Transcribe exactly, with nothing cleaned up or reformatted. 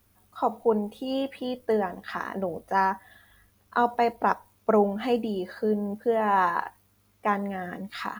ขอบคุณที่พี่เตือนค่ะ หนูจะเอาไปปรับปรุงให้ดีขึ้นเพื่อการงานค่ะ